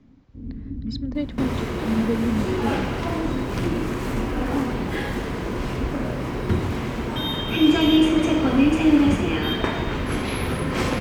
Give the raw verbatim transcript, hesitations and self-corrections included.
смотреть мультик про муравьиный фильм.